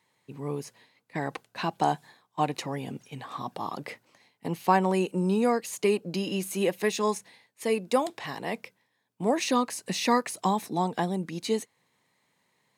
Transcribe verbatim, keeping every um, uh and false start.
Rose Kappa Auditorium in Hauppauge. And finally, New York State D E C officials say don't panic. More sharks, sharks off Long Island beaches.